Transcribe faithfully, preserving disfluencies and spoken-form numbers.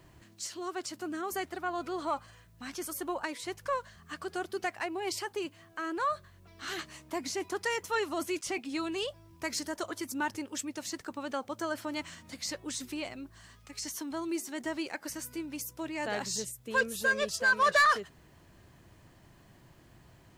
Človeče, to naozaj trvalo dlho. Máte so sebou aj všetko? Ako tortu, tak aj moje šaty. Áno? Takže toto je tvoj vozíček, Juni? Takže táto otec Martin už mi to všetko povedal po telefóne, takže už viem. Takže som veľmi zvedavý, ako sa s tým vysporiadaš. Takže s tým, Poď, že slnečná voda! Ešte...